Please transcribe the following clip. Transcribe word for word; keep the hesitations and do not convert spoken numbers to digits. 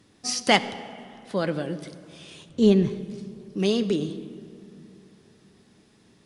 step forward in maybe